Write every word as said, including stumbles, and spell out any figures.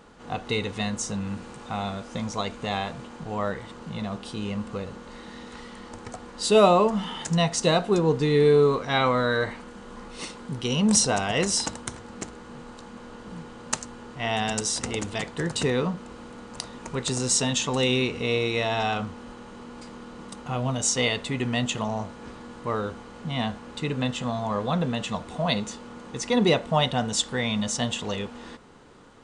update events and uh, things like that, or you know, key input. So next up, we will do our game size as a vector two, which is essentially a uh, I want to say a two-dimensional, or yeah, two-dimensional or one-dimensional point. It's going to be a point on the screen essentially.